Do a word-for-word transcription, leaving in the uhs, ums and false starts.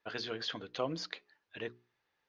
La résurrection de Tomsk allait